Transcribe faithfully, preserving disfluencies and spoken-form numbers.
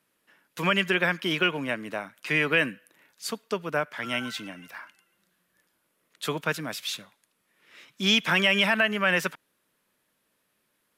부모님들과 함께 이걸 공유합니다. 교육은 속도보다 방향이 중요합니다. 조급하지 마십시오. 이 방향이 하나님 안에서